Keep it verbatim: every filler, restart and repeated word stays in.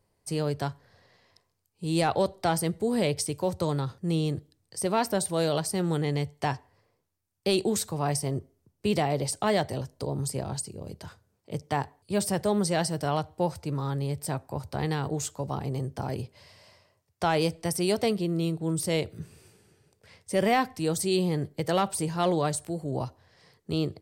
asioita ja ottaa sen puheeksi kotona, niin se vastaus voi olla semmoinen, että ei uskovaisen pidä edes ajatella tuommoisia asioita. Että jos sä tuommoisia asioita alat pohtimaan, niin et sä ole kohta enää uskovainen tai, tai että se jotenkin niin kuin se, se reaktio siihen, että lapsi haluaisi puhua, niin